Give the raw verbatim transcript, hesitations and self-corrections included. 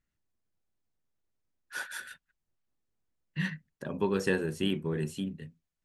Tampoco seas así, pobrecita.